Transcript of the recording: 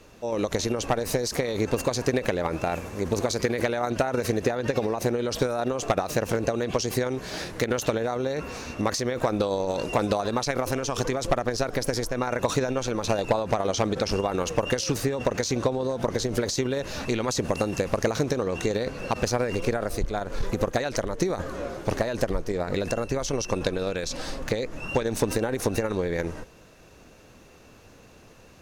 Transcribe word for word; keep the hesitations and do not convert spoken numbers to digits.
Lo que sí nos parece es que Guipúzcoa se tiene que levantar. Guipúzcoa se tiene que levantar definitivamente como lo hacen hoy los ciudadanos para hacer frente a una imposición que no es tolerable, máxime cuando, cuando además hay razones objetivas para pensar que este sistema de recogida no es el más adecuado para los ámbitos urbanos, porque es sucio, porque es incómodo, porque es inflexible y lo más importante, porque la gente no lo quiere a pesar de que quiera reciclar y porque hay alternativa, porque hay alternativa y la alternativa son los contenedores que pueden funcionar y funcionan muy bien.